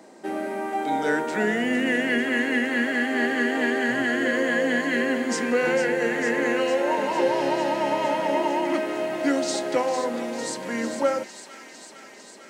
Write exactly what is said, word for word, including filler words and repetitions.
Their dreams may own, your storms be wet.